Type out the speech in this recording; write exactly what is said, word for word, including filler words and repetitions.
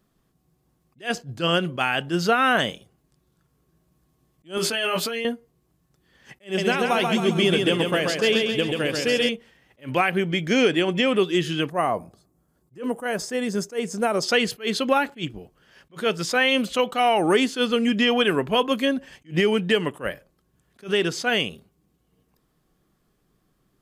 That's done by design. You understand what I'm saying? And it's, and not, it's not like, like you can be in a Democrat, Democrat state, Democrat city, and black people be good. They don't deal with those issues and problems. Democrat cities and states is not a safe space for black people because the same so-called racism you deal with in Republican, you deal with Democrat because they're the same.